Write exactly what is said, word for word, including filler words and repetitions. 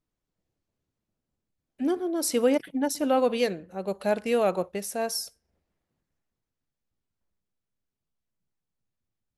No, no, no, si voy al gimnasio lo hago bien. Hago cardio, hago pesas.